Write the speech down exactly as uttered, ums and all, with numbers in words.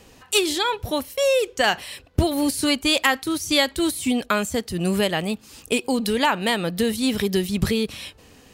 Et j'en profite pour vous souhaiter à tous et à tous une, en cette nouvelle année et au-delà même de vivre et de vibrer